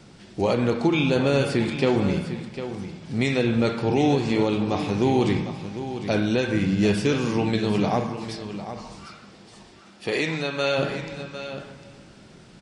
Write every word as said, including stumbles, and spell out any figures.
وأن كل ما في الكون من المكروه والمحذور الذي يفر منه العبد فإنما